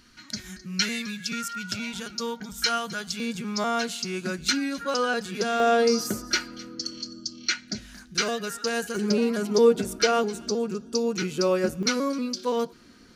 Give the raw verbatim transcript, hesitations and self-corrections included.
Nem me despedir, já tô com saudade demais. Chega de falar de ice, drogas, festas, minas, noites, carros, tudo, tudo e joias. Não me importa.